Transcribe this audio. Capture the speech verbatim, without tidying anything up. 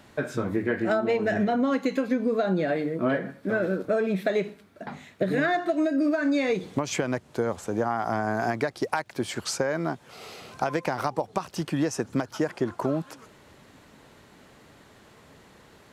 Ah, mais maman était toujours gouvernier. Ouais. Euh, il fallait rien pour me gouverner. Moi, je suis un acteur, c'est-à-dire un, un, un gars qui acte sur scène avec un rapport particulier à cette matière qu'est le conte.